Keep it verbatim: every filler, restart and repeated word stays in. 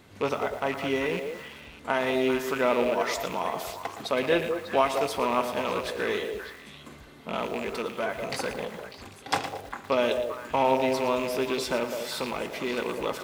with I P A, I forgot to wash them off. So I did wash this one off and it looks great. Uh, we'll get to the back in a second. But all these ones, they just have some I P A that was left